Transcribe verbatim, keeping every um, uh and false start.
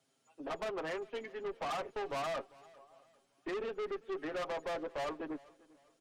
ਬਾਬਾ ਨਰੈਣ ਸਿੰਘ ਜੀ ਨੂੰ ਪਾਠ ਤੋਂ ਬਾਅਦ ਡੇਰੇ ਦੇ ਵਿੱਚ ਡੇਰਾ ਬਾਬਾ ਜਪਾਲ ਦੇ ਵਿੱਚ